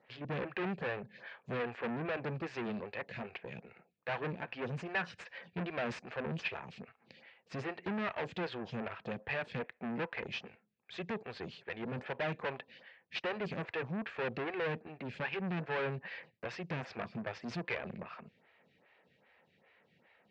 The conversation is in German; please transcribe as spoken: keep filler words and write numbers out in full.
Lieber im Dunkeln, wollen von niemandem gesehen und erkannt werden. Darum agieren sie nachts, wenn die meisten von uns schlafen. Sie sind immer auf der Suche nach der perfekten Location. Sie ducken sich, wenn jemand vorbeikommt, ständig auf der Hut vor den Leuten, die verhindern wollen, dass sie das machen, was sie so gerne machen.